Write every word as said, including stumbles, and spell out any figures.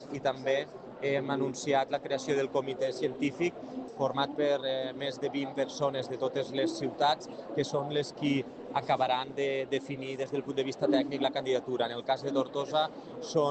i també hem anunciat la creació del comitè científic format per eh, més de vint persones de totes les ciutats que són les qui acabaran de definir des del punt de vista tècnic la candidatura. En el cas de Tortosa són